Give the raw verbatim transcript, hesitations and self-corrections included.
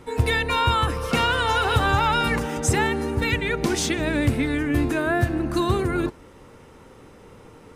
Günahkar, sen beni bu şehirden